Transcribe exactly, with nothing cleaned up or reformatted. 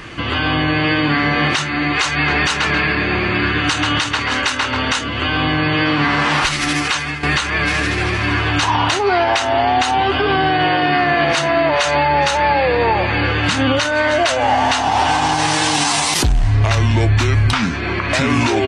Hello baby, hello.